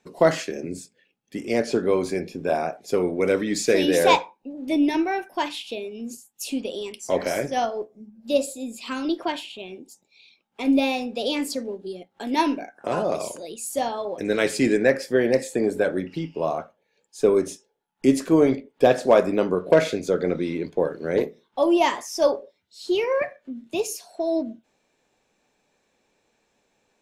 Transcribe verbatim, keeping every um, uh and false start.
questions, the answer goes into that. So whatever you say so you there. Set the number of questions to the answer. Okay. So this is how many questions, and then the answer will be a, a number, obviously. Oh. So. And then I see the next, very next thing is that repeat block. So it's it's going. That's why the number of questions are going to be important, right? Oh yeah. So here, this whole